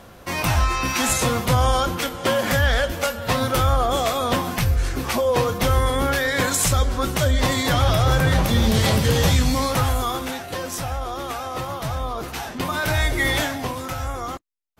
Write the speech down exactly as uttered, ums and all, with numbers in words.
किस बात पे है तकरार, हो जाए सब तैयार, जिएंगे इमरान के साथ, मरेंगे इमरान।